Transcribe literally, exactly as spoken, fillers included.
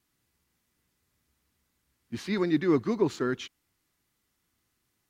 You see, when you do a Google search,